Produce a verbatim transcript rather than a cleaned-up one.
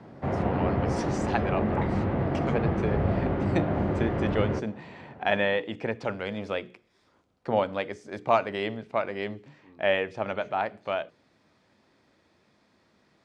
Someone was standing up and giving it to, to, to Johnson, and uh, he kind of turned around and he was like, come on, like it's, it's part of the game, it's part of the game. Uh, he was having a bit back, but